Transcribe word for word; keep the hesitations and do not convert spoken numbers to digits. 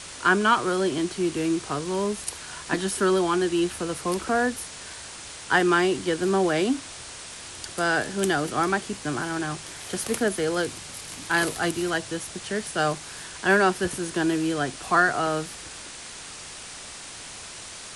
I'm not really into doing puzzles. I just really wanted these for the phone cards. I might give them away, but who knows? Or I might keep them. I don't know. Just because they look, I, I do like this picture. So I don't know if this is going to be like part of